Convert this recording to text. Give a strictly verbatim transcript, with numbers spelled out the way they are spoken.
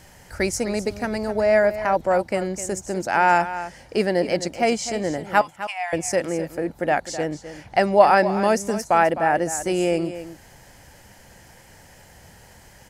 increasingly becoming aware of how broken systems are, even in education and in healthcare and certainly in food production. And what I'm most inspired about is seeing